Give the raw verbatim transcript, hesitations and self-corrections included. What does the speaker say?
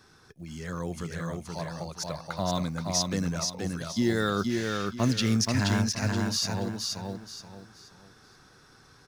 We air over we there air over Podaholics dot com, and then we spin it up, spin it up here, here on the James Cast.